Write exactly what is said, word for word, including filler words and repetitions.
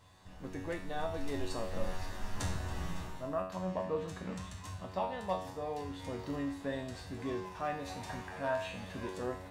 with the great navigators on Earth. I'm not talking about those in canoes. I'm talking about those who are doing things to give kindness and compassion to the earth